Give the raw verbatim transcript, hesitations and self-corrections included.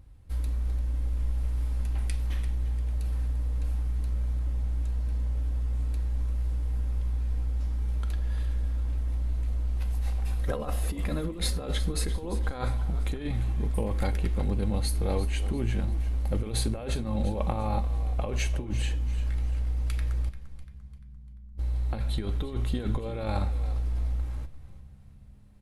Ela fica na velocidade que você colocar, ok? Vou colocar aqui para poder mostrar a altitude. A velocidade não, a altitude. Aqui eu tô aqui agora